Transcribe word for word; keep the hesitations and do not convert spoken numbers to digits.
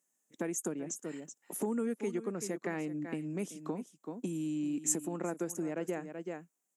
Historias. historias. Fue un novio que yo conocí acá en, en México, en México y se fue un rato a estudiar allá. allá